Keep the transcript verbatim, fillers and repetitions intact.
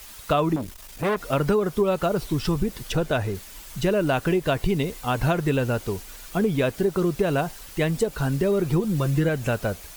कावडी हे एक अर्धवर्तुळाकार सुशोभित छत आहे, ज्याला लाकडी काठीने आधार दिला जातो आणि यात्रेकरू त्याला त्यांच्या खांद्यावर घेऊन मंदिरात जातात.